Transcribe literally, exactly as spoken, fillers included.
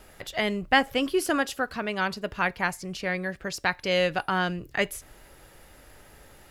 And Beth, thank you so much for coming on to the podcast and sharing your perspective. Um, it's